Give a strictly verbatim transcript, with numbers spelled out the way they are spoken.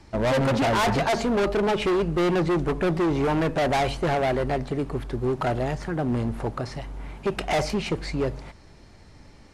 ਅੱਜ ਅਸੀਂ मोहतरमा शहीद बेनज़ीर भुट्टो के यौम पैदाइश के हवाले नाल जिहड़ी गुफ्तगू कर रहे हैं, साडा मेन फोकस है एक ऐसी शख्सियत